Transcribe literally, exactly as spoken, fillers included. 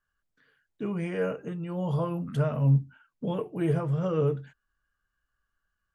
do here in your hometown what we have heard